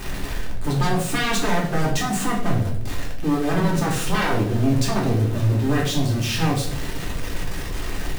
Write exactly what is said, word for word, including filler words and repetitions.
was both phased out by two footmen who were elements of flow and utility on the directions and shouts.